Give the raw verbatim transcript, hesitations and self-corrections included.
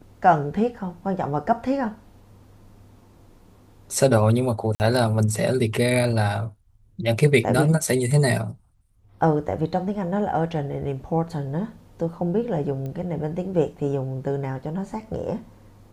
cần thiết không, quan trọng và cấp thiết không? Sơ đồ nhưng mà cụ thể là mình sẽ liệt kê ra là những cái việc Tại đó vì nó sẽ như thế nào. ừ tại vì trong tiếng Anh nó là urgent and important á, tôi không biết là dùng cái này bên tiếng Việt thì dùng từ nào cho nó sát nghĩa.